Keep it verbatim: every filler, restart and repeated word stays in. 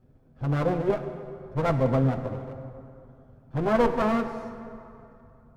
हमारे लिए थोड़ा बदलना पड़ेगा। हमारे पास